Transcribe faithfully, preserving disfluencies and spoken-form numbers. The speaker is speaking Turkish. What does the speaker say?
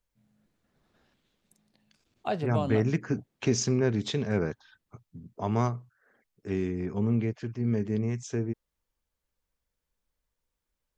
Acaba Ya na- belli kı- kesimler için evet, ama e, onun getirdiği medeniyet seviyesi